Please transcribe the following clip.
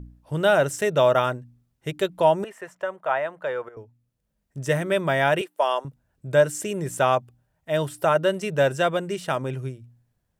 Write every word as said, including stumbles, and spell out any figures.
हुन अरिसे दौरानि हिक क़ौमी सिस्टम क़ाइमु कयो वियो, जंहिं में मयारी फ़ार्म दर्सी निसाब ऐं उस्तादनि जी दर्जाबंदी शामिल हुई।